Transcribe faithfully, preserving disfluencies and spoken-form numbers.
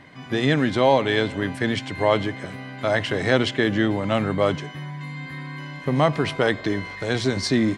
The end result is we've finished the project actually ahead of schedule and under budget. From my perspective, the S N C